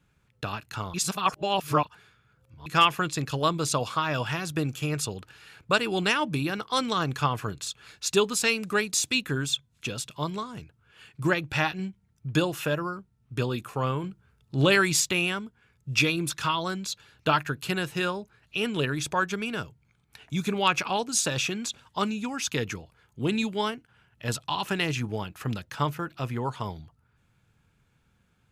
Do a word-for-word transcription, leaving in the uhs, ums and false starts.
dot com. The conference in Columbus, Ohio has been canceled, but it will now be an online conference. Still the same great speakers, just online. Greg Patton, Bill Federer, Billy Crone, Larry Stamm, James Collins, Doctor Kenneth Hill, and Larry Spargimino. You can watch all the sessions on your schedule, when you want, as often as you want, from the comfort of your home.